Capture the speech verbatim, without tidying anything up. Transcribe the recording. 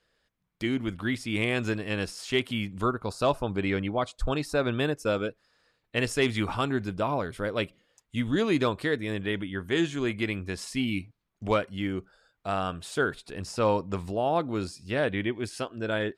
dude with greasy hands and, and a shaky vertical cell phone video, and you watch twenty-seven minutes of it, and it saves you hundreds of dollars, right? Like, you really don't care at the end of the day, but you're visually getting to see what you um, searched. And so the vlog was, yeah, dude, it was something that I